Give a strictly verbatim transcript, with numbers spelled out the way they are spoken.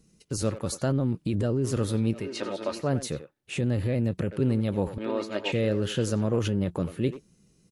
з оркостаном і дали зрозуміти цьому посланцю, що негайне припинення вогню означає лише замороження конфлікту,